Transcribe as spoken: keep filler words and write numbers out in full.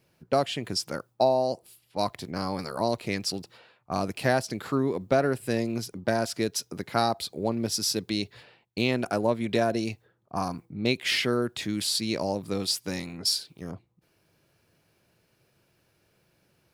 production because they're all fucked now and they're all canceled. Uh, the cast and crew of Better Things, Baskets, The Cops, One Mississippi, and I Love You, Daddy. Um, make sure to see all of those things, you know.